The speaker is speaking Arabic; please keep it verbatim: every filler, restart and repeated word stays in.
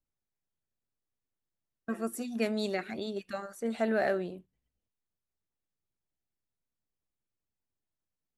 تفاصيل جميلة حقيقي، تفاصيل حلوة قوي.